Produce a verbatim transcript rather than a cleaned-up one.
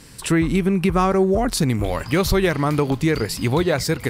even give out awards anymore. Yo soy Armando Gutiérrez y voy a hacer que